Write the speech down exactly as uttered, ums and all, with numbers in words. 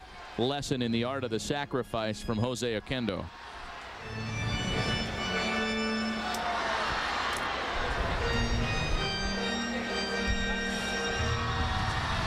lesson in the art of the sacrifice from Jose Oquendo.